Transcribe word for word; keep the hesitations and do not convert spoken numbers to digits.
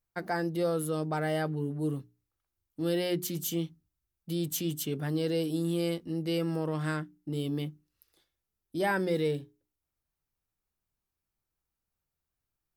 aka ndị ọzọ gbara ya gburugburu nwere echiche dị iche iche banyere ihe ndị mụrụ ha na-eme. Ya mere